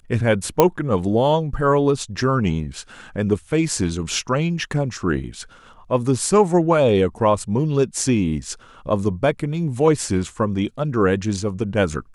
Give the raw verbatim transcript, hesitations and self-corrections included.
It had spoken of long perilous journeys and the faces of strange countries, of the silver way across moonlit seas, of the beckoning voices from the underedges of the desert.